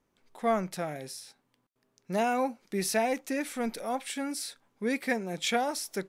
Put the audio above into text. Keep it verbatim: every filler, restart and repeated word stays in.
quantize. Now, beside different options, we can adjust the